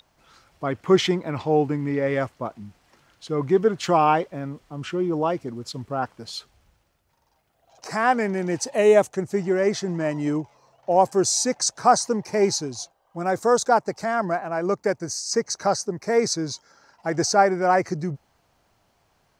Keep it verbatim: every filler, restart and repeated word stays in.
by pushing and holding the A F button. So give it a try, and I'm sure you'll like it with some practice. Canon, in its A F configuration menu, offers six custom cases. When I first got the camera and I looked at the six custom cases, I decided that I could do